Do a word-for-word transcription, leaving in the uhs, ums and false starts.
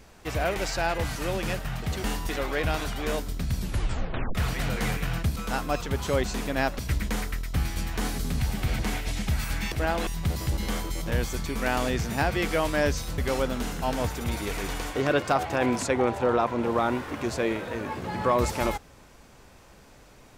He's out of the saddle, drilling it. The two keys are right on his wheel. Not much of a choice. He's going to have to. Brownlee. There's the two Brownlees, and Javier Gomez to go with him almost immediately. He had a tough time in the second and third lap on the run because I, I, the Brownlees kind of